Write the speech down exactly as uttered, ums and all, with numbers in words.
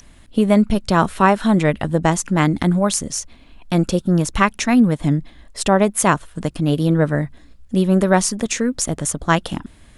He then picked out five hundred of the best men and horses, and taking his pack train with him, started south for the Canadian River, leaving the rest of the troops at the supply camp.